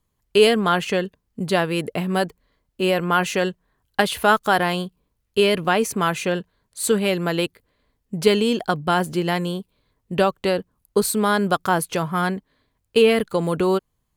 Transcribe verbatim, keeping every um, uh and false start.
air marshal Javed Ahmad, air marshal Ashfaq Arain, air vice marshal Sohail Malik, Jalil Abbas Jilani, doctor Usman Waqas Chauhan, year کوموڈور